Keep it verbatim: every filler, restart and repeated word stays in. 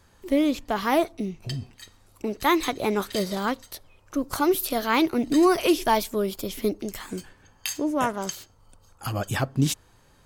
will ich behalten. Oh. Und dann hat er noch gesagt, du kommst hier rein und nur ich weiß, wo ich dich finden kann. So war das. Aber ihr habt nicht